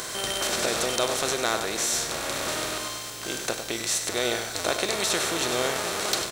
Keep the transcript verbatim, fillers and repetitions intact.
Tá, então não dá pra fazer nada, é isso. Eita, pega estranha. Tá aquele mister Food, não é?